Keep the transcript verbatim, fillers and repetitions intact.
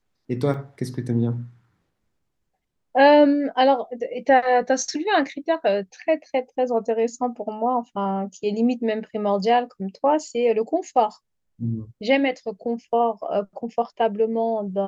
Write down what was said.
Et toi, qu'est-ce que tu aimes bien? Euh, alors, tu as soulevé un critère euh, très, très, très intéressant pour moi, enfin, qui est limite même primordial comme toi, c'est le confort. Mm. J'aime être confort, euh, confortablement